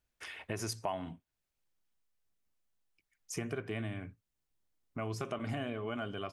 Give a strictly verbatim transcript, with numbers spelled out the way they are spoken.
Es Spawn. Sí entretiene. Me gusta también, bueno, el de las